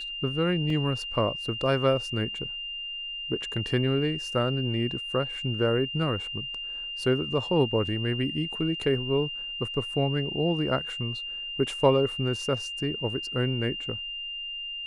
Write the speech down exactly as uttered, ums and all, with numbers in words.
the very numerous parts of diverse nature, which continually stand in need of fresh and varied nourishment, so that the whole body may be equally capable of performing all the actions which follow from the necessity of its own nature.